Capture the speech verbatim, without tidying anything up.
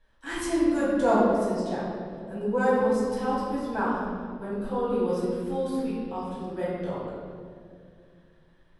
"At him, good dog," says Jack, and the word wasn't out of his mouth when Coley was in full sweep after the red dog.